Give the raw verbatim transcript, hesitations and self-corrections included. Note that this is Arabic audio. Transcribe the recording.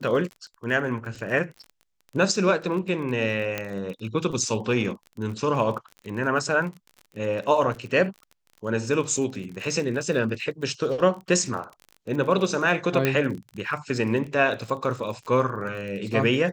أنت قلت ونعمل مكافآت. في نفس الوقت ممكن آه، الكتب الصوتية ننشرها أكتر، إن أنا مثلا آه، أقرأ كتاب وأنزله بصوتي، بحيث إن الناس اللي ما بتحبش تقرأ تسمع. لأن برضه سماع الكتب ايوه، حلو، بيحفز إن أنت تفكر في أفكار آه، صح. إيجابية،